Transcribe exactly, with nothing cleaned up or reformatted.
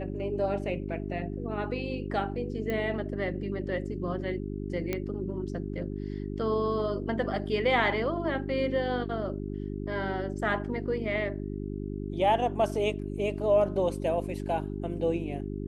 अपने इंदौर साइड पड़ता है, तो वहाँ भी काफ़ी चीज़ें हैं, मतलब एमपी में तो ऐसी बहुत सारी जगह तुम घूम सकते हो। तो मतलब अकेले आ रहे हो या फिर अ, अ, साथ में कोई है? यार बस एक एक और दोस्त है ऑफिस का, हम दो ही हैं।